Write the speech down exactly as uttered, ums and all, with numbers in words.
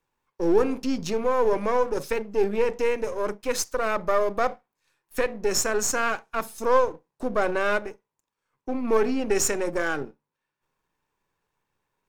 o wonti jimowo mawɗo fedde wi'etende orchestra baobab fedde salsa afro kubanaɓe ummorinde Senegal.